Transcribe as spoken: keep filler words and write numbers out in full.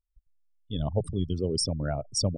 you know, hopefully there's always somewhere out, some